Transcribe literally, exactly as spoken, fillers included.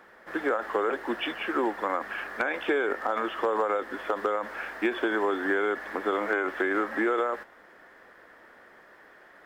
بگیرن کارهای کوچیک شروع بکنم، نه اینکه هنوز کار بلد نیستم برم یه سری بازیگر مثلا حرفه‌ای رو بیارم